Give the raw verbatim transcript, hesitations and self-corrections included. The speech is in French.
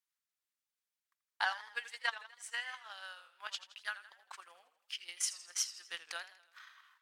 Alors, mon belvédère d'Isère, euh, moi j'aime bien le Grand Colomb, qui est sur le massif de Belledonne.